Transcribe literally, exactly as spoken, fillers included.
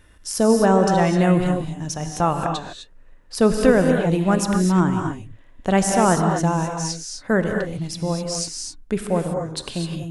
So well did I know him, as I thought, so thoroughly had he once been mine, that I saw it in his eyes, heard it in his voice, before the words came.